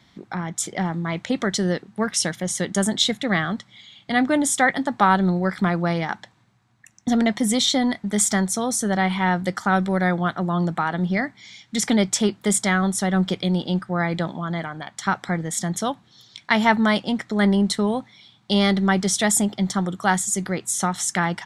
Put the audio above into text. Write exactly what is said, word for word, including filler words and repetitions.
uh, t uh, my paper to the work surface so it doesn't shift around. And I'm going to start at the bottom and work my way up. So I'm going to position the stencil so that I have the cloud border I want along the bottom here. I'm just going to tape this down so I don't get any ink where I don't want it on that top part of the stencil. I have my ink blending tool, and my Distress Ink and Tumbled Glass is a great soft sky